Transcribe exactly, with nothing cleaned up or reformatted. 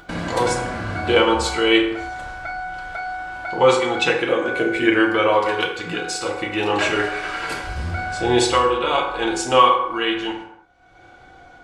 I'll demonstrate. I was going to check it on the computer, but I'll get it to get stuck again, I'm sure. So then you start it up and it's not raging.